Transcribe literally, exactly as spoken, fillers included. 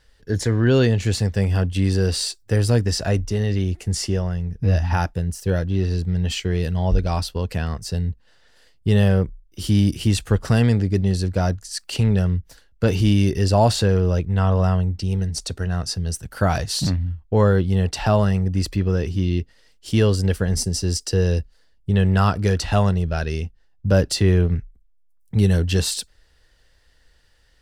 It's a really interesting thing how Jesus, there's like this identity concealing that happens throughout Jesus' ministry and all the gospel accounts. And, you know, he he's proclaiming the good news of God's kingdom, but he is also like not allowing demons to pronounce him as the Christ, mm-hmm. or, you know, telling these people that he heals in different instances to, you know, not go tell anybody, but to, you know, just